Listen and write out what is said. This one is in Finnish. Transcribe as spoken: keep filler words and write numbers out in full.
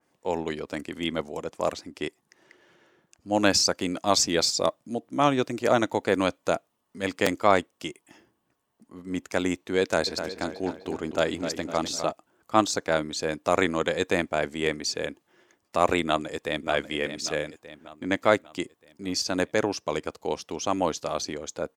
ollut jotenkin viime vuodet varsinkin monessakin asiassa, mutta mä oon jotenkin aina kokenut, että melkein kaikki, mitkä liittyy etäisestikään kulttuuriin tai ihmisten kanssa kanssakäymiseen, tarinoiden eteenpäin viemiseen, tarinan eteenpäin viemiseen, niin ne kaikki, niissä ne peruspalikat koostuu samoista asioista, että